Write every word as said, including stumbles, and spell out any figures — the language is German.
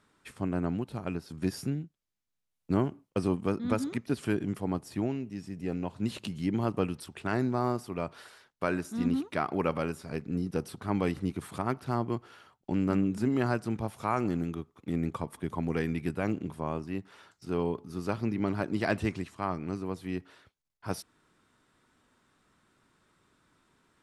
von deiner Mutter alles wissen? Ne? Also was, was Mhm. gibt es für Informationen, die sie dir noch nicht gegeben hat, weil du zu klein warst oder weil es dir Mhm. nicht ga oder weil es halt nie dazu kam, weil ich nie gefragt habe. Und dann Mhm. sind mir halt so ein paar Fragen in den, Ge in den Kopf gekommen oder in die Gedanken quasi. So, so Sachen, die man halt nicht alltäglich fragen. Ne? Sowas wie, hast